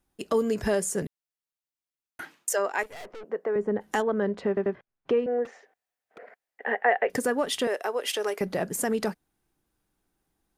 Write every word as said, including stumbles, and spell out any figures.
the only person. So I, I think that there is an element of, of games. Because I, I, I watched a I watched a like a, a semi doc